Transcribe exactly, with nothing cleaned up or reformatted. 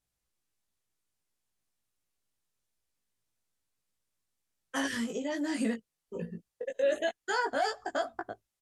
ああ、いらないな。